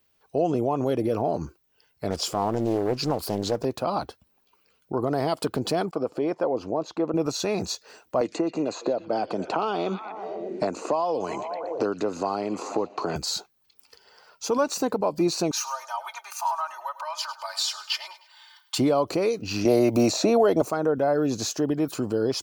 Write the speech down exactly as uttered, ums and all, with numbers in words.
only one way to get home, and it's found in the original things that they taught. We're going to have to contend for the faith that was once given to the saints by taking a step back in time and following their divine footprints. So let's think about these things right now. We can be found on your web browser by searching T L K J B C, where you can find our diaries distributed through various